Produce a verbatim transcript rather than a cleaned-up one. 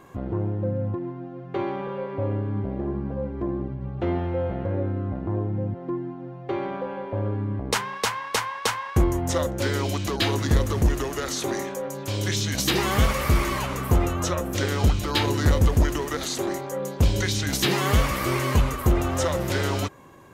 Top down with the rollie out the window, that's me. This shit's sweet. Top down with the rollie out the window, that's me. This shit's sweet. Top down with